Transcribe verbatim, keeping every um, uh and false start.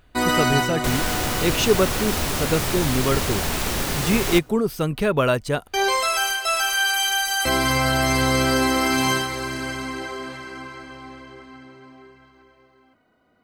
सभेसाठी एकशे बत्तीस सदस्य निवडतो, जी एकूण संख्याबळाच्या